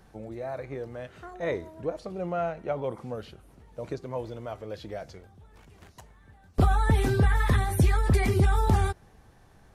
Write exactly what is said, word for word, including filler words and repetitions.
When we out of here, man. Hello. Hey, do I have something in mind? Y'all go to commercial. Don't kiss them hoes in the mouth unless you got to.